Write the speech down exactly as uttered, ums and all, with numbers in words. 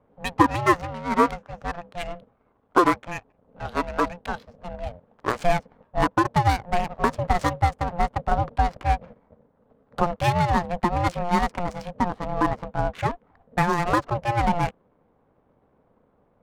vitaminas y minerales que se requieren para que los animalitos estén bien. Gracias. La parte de, de más interesante de este, de este producto es que contiene las vitaminas y minerales que necesitan los animales en producción, pero además contiene la energía